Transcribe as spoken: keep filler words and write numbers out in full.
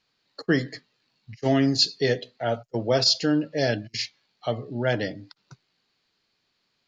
Creek joins it at the western edge of Redding.